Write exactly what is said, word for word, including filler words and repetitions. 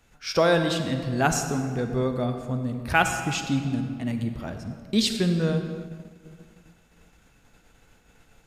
steuerlichen Entlastung der Bürger von den krass gestiegenen Energiepreisen. Ich finde,